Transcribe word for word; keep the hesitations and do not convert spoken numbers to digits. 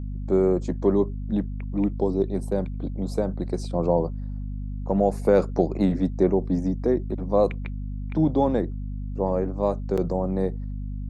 Tu peux, tu peux lui, lui poser une simple, une simple question, genre comment faire pour éviter l'obésité. Il va tout donner. Genre, il va te donner